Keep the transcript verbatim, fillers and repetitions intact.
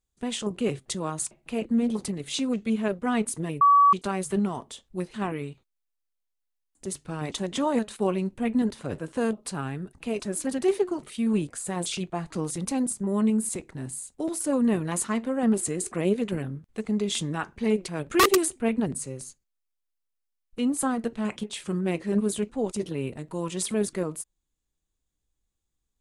special gift to ask Kate Middleton if she would be her bridesmaid. She ties the knot with Harry. Despite her joy at falling pregnant for the third time, Kate has had a difficult few weeks as she battles intense morning sickness, also known as hyperemesis gravidarum, the condition that plagued her previous pregnancies. Inside the package from Meghan was reportedly a gorgeous rose gold